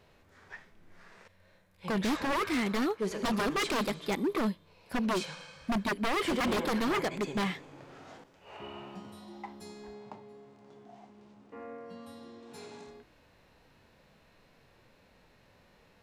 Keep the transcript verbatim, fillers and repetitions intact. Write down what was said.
Còn đó cố thà đó mà vẫn quá trời giặt giảnh rồi. Không được, mình tuyệt đối không phải để cho nó gặp được bà.